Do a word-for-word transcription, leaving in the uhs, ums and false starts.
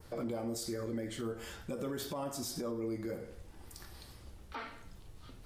and down the scale to make sure that the response is still really good.